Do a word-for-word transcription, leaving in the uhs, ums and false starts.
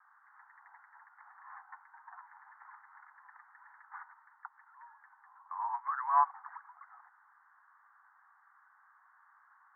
Oh, very well.